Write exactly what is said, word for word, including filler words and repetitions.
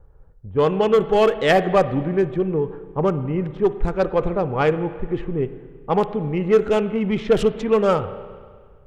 জন্মানোর পর এক বা দুদিনের জন্য আমার নীল চোখ থাকার কথাটা মায়ের মুখ থেকে শুনে আমার তো নিজের কানকেই বিশ্বাস হচ্ছিল না।